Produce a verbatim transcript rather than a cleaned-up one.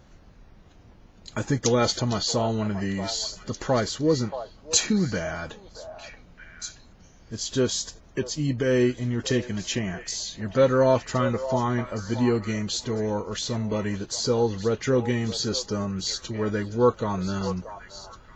I think the last time I saw one of these, the price wasn't too bad. It's just, it's eBay and you're taking a chance. You're better off trying to find a video game store or somebody that sells retro game systems to where they work on them